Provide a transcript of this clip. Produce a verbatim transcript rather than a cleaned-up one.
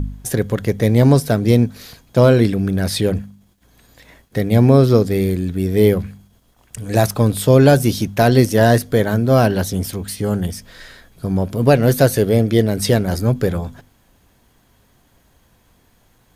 porque teníamos también toda la iluminación, teníamos lo del video, las consolas digitales ya esperando a las instrucciones, como, bueno, estas se ven bien ancianas, ¿no? Pero